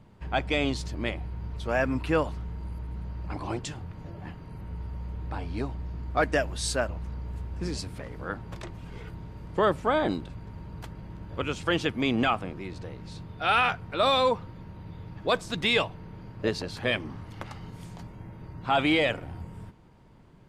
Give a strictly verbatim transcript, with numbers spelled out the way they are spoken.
Against me. So I have him killed. I'm going to. By you. Our debt was settled. This is a favor. For a friend. But does friendship mean nothing these days? Ah, uh, hello? What's the deal? This is him. Javier.